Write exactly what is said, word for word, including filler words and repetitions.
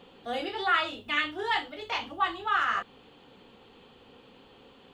เอ้ยไม่เป็นไรงานเพื่อนไม่ได้แต่งทุกวันนี่หว่า